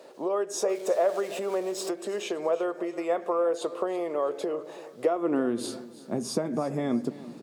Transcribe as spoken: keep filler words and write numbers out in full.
Lord, say to every human institution, whether it be the emperor supreme or to governors as sent by him, to